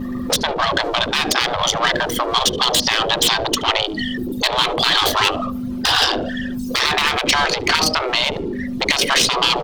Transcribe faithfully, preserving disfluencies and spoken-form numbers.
It's been broken, but at that time it was a record for most months down inside the twenty in one playoff run. Uh, I had to have a jersey custom made because for some